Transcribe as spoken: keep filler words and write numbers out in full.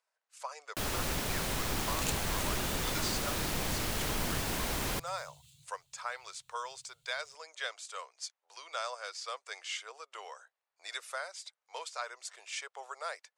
Find the perfect gift with Fossil Pearl with a stunning piece of jewelry from Blue Nile. From timeless pearls to dazzling gemstones, Blue Nile has something she'll adore. Need it fast? Most items can ship overnight.